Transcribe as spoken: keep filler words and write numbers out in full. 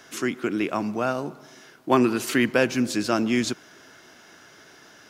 frequently unwell. One of the three bedrooms is unusable.